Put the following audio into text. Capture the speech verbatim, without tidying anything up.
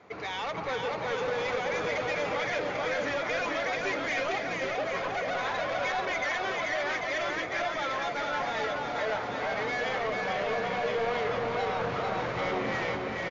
Claro, porque eso, porque eso le digo a alguien que tiene un magazine, porque si yo quiero un magazine mío, claro, yo quiero mi quiero, quiero si quiero para no matar la raya. A mí me dijo, como yo lo que me dijo,